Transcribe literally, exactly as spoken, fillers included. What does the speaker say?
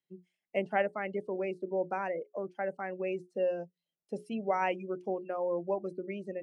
and try to find different ways to go about it, or try to find ways to to see why you were told no, or what was the reason.